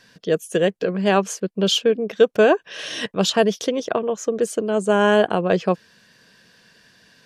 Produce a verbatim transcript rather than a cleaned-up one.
Jetzt direkt im Herbst mit einer schönen Grippe. Wahrscheinlich klinge ich auch noch so ein bisschen nasal, aber ich hoffe,